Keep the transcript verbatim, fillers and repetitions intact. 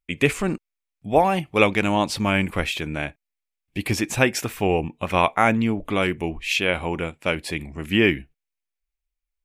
be different. Why? Well, I'm going to answer my own question there. Because it takes the form of our annual global shareholder voting review.